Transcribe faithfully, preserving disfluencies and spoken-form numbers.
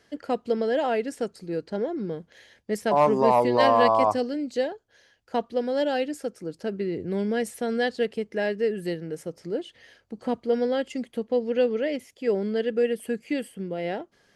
kaplamaları ayrı satılıyor, tamam mı? Mesela Allah profesyonel raket Allah. alınca kaplamalar ayrı satılır. Tabii normal standart raketlerde üzerinde satılır. Bu kaplamalar çünkü topa vura vura eskiyor. Onları böyle söküyorsun bayağı.